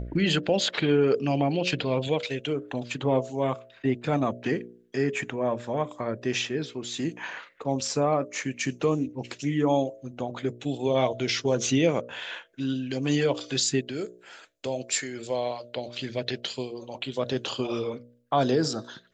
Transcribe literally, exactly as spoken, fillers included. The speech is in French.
Oui, je pense que normalement, tu dois avoir les deux. Donc, tu dois avoir des canapés et tu dois avoir euh, des chaises aussi. Comme ça, tu, tu donnes au client donc, le pouvoir de choisir le meilleur de ces deux. Donc, tu vas, donc, il va être, donc, il va être euh, à l'aise